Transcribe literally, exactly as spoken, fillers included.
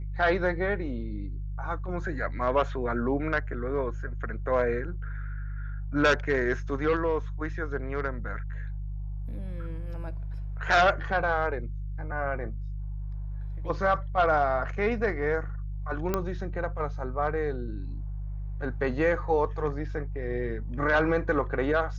Heidegger y... Ah, ¿cómo se llamaba su alumna que luego se enfrentó a él? La que estudió los juicios de Nuremberg. Mm, no me acuerdo. Ha, Hannah Arendt. Hannah Arendt. O sea, para Heidegger, algunos dicen que era para salvar el, el pellejo, otros dicen que realmente lo creía